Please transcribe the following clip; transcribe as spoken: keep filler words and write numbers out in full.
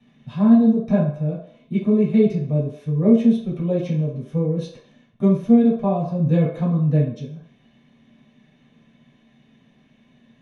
The Highlander panther, equally hated by the ferocious population of the forest, conferred a part on their common danger.